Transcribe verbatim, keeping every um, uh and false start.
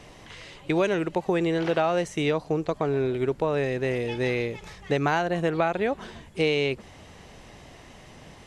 Y bueno, el Grupo Juvenil El Dorado decidió, junto con el grupo de, de, de, de madres del barrio, eh,